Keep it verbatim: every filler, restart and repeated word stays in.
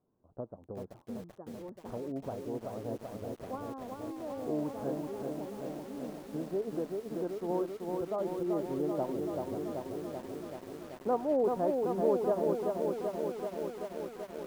它涨多少？涨多少？从五百多涨到涨到哇，五成，直接一个一个多多到一个月时间涨五涨五涨五涨五涨。那木材期货降降降降降降。